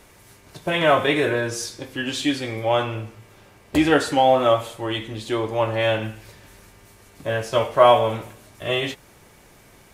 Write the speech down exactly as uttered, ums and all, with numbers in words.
Depending on how big it is, if you're just using one, these are small enough where you can just do it with one hand and it's no problem. And you